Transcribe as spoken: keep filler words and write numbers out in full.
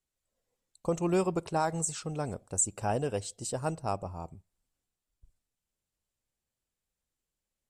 Kontrolleure beklagen sich schon lange, dass sie keine rechtliche Handhabe haben.